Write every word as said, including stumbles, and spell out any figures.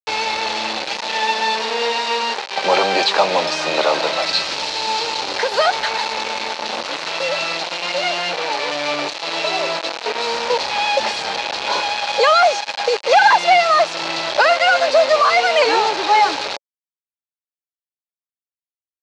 Umarım geç kalmamışsındır aldırmak için. Kızım! Yavaş! Yavaş ve yavaş! Öldürüyorsun çocuğumu hayvan herif! Ne oldu bayan?